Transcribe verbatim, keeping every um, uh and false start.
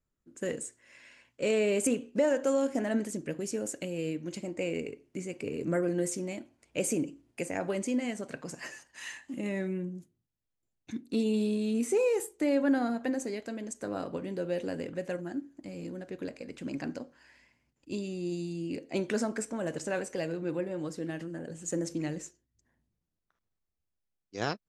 Entonces, eh, sí, veo de todo generalmente sin prejuicios. Eh, mucha gente dice que Marvel no es cine. Es cine. Que sea buen cine es otra cosa. Em, y sí, este, bueno, apenas ayer también estaba volviendo a ver la de Better Man, eh, una película que de hecho me encantó. Y e incluso aunque es como la tercera vez que la veo, me vuelve a emocionar una de las escenas finales. ¿Ya?